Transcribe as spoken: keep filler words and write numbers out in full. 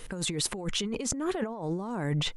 Hosier's fortune is not at all large.